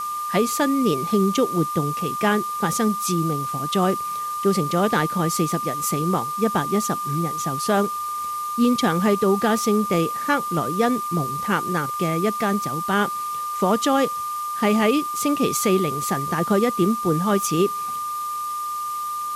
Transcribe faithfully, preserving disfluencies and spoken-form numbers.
喺新年慶祝活動期間發生致命火災，造成咗大概四十人死亡，一百一十五人受傷。現場係度假勝地克萊恩蒙塔納嘅一間酒吧，火災係喺星期四凌晨大概一點半開始。